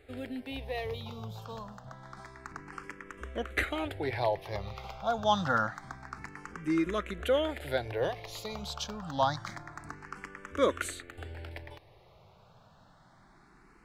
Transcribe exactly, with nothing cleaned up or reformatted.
It wouldn't be very useful. But can't we help him? I wonder. The Lucky Dog vendor seems to like books.